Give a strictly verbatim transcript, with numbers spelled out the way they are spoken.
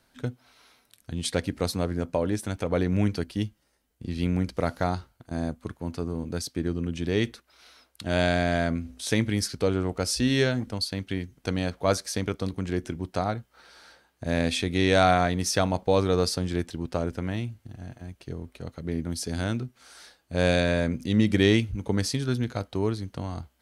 A gente está aqui próximo da Avenida Paulista, né? Trabalhei muito aqui e vim muito para cá é, por conta do, desse período no direito. É, sempre em escritório de advocacia, então sempre, também é quase que sempre atuando com direito tributário. É, cheguei a iniciar uma pós-graduação em direito tributário também, é, que, eu, que eu acabei não encerrando. É, e migrei no comecinho de dois mil e quatorze, então há